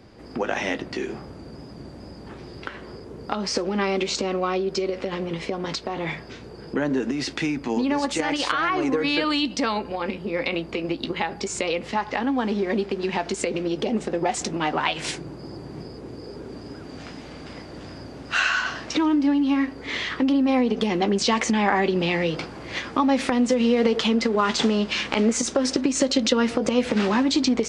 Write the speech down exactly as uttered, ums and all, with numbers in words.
what I had to do. Oh, so when I understand why you did it, then I'm going to feel much better. Brenda, these people, you know what, Sonny, family, I really don't want to hear anything that you have to say. In fact, I don't want to hear anything you have to say to me again for the rest of my life. Do you know what I'm doing here? I'm getting married again. That means Jax and I are already married. All my friends are here. They came to watch me, and this is supposed to be such a joyful day for me. Why would you do this